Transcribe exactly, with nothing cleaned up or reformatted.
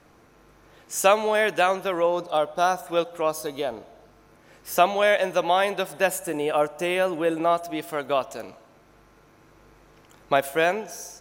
Somewhere down the road, our path will cross again. Somewhere in the mind of destiny, our tale will not be forgotten. My friends,